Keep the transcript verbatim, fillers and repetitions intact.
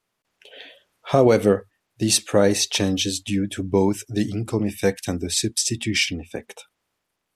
However, this price changes due to both the income effect and the substitution effect.